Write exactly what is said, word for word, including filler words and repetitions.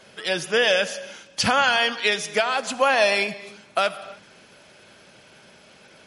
is this: time is God's way of